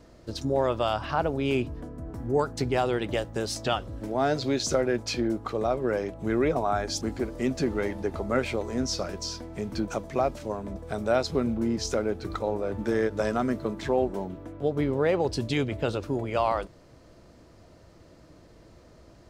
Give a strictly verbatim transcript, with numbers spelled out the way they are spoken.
It's more of a, how do we work together to get this done? Once we started to collaborate, we realized we could integrate the commercial insights into a platform, and that's when we started to call it the Dynamic Control Room. What we were able to do because of who we are,